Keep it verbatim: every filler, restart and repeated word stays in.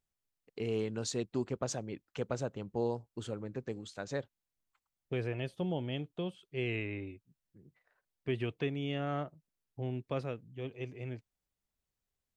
Eh, no sé tú qué pasami- qué pasatiempo usualmente te gusta hacer. Pues en estos momentos, eh, pues yo tenía un pasa, yo el- en el